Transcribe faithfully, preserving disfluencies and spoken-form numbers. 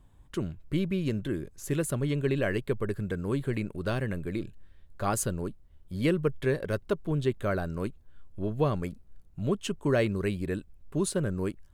மற்றும் பிபி என்று சில சமயங்களில் அழைக்கப்படுகின்ற நோய்களின் உதாரணங்களில் காசநோய், இயல்பற்ற இரத்தப் பூஞ்சைக்காளான் நோய், ஒவ்வாமை, மூச்சுக்குழாய் நுரையீரல், பூசன நோய்.